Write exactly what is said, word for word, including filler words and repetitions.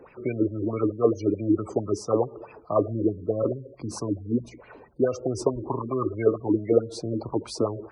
apenas nos maravilhosos jardins da Fundação, à Avenida de Berna, que são os vídeos, e a extensão do corredor verde, ligando sem interrupção